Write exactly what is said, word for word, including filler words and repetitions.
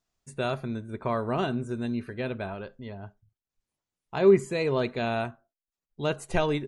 stuff and the, the car runs and then you forget about it. Yeah. I always say, like, uh, let's tell e-